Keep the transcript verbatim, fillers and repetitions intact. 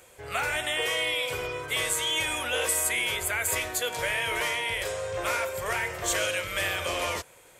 My name is Ulysses. I seek to bury my fractured memory.